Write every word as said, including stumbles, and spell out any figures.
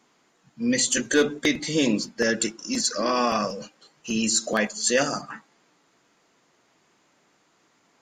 Mister Guppy thinks that is all; he is quite sure.